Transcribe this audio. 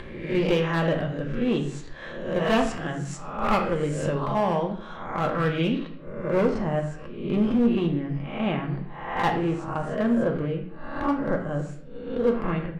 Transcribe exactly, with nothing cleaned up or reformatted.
a habit of the priest. The vestments, properly so called, are ornate, grotesque, inconvenient, and, at least ostensibly, comfortless to the point of